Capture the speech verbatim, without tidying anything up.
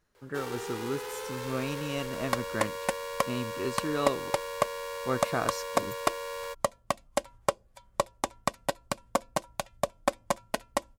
was a Lithuanian immigrant named Israel Warshawski.